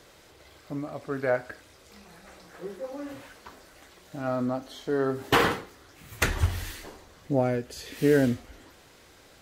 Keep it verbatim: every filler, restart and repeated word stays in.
from the upper deck. And I'm not sure why it's here, and